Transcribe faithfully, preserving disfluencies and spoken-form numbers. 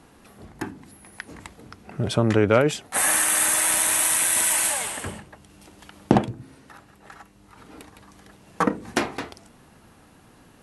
Let's undo those.